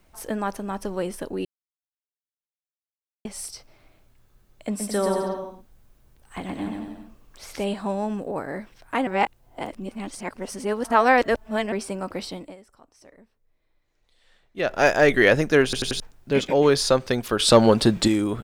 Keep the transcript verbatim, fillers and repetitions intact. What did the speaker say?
in lots and lots of ways that we and still, I don't know, stay home, or I never had to sacrifice. It was dollar the when every single Christian is called to serve. Yeah, I, I agree. I think there's there's, there's always something for someone to do